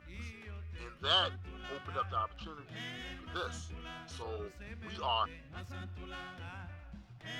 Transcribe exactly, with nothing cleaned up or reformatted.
And that opened up the opportunity for this. So we are